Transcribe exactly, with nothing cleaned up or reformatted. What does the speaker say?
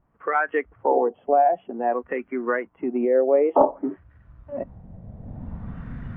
project forward slash, and that'll take you right to the airways.